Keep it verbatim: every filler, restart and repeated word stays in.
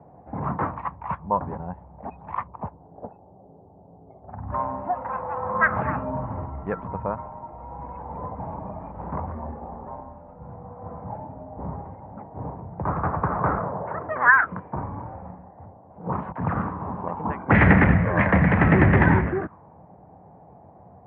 Might be an A. Yep, stuff out.